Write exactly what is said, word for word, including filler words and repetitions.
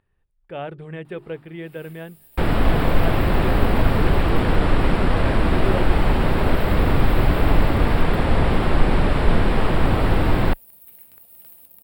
car धुण्याच्या प्रक्रियेदरम्यान